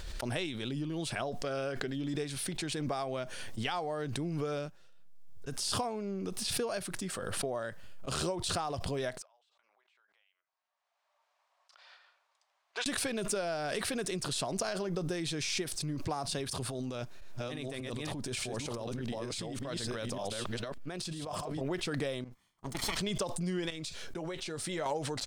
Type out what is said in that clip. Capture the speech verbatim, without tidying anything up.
Van, hey, willen jullie ons helpen? Kunnen jullie deze features inbouwen? Ja hoor, doen we. Het is gewoon, dat is veel effectiever voor een grootschalig project als een Witcher game. Dus ik vind het, uh, ik vind het interessant eigenlijk dat deze shift nu plaats heeft gevonden. Uh, en ik denk dat het goed is voor zowel de Project Red als mensen die wachten op een Witcher game. Want ik zeg niet dat nu ineens The Witcher vier over